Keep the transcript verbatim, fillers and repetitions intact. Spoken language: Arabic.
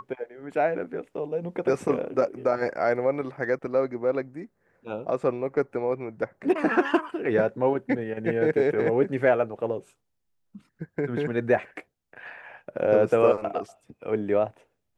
تاني مش عارف يا اسطى والله نكتك يس، ده ده غريبة. عنوان الحاجات اللي انا بجيبها لك دي. اه. اصل نكت تموت من الضحك. يا هتموتني يعني، يا تت- تموتني فعلا وخلاص، مش من الضحك. طب آه تمام. استنى يا اسطى. قول لي واحد.